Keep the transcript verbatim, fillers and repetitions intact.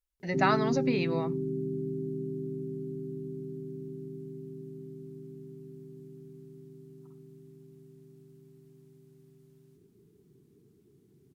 L'età non lo sapevo.